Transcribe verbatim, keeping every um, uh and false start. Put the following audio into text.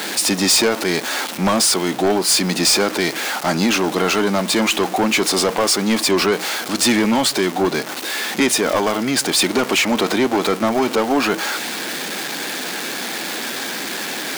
шестидесятые, массовый голод семидесятые, они же угрожали нам тем, что кончатся запасы нефти уже в девяностые годы. Эти алармисты всегда почему-то требуют одного и того же.